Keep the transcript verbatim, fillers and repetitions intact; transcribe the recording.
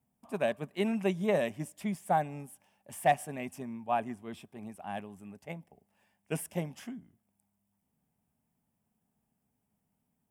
After that, within the year, his two sons assassinate him while he's worshiping his idols in the temple. This came true.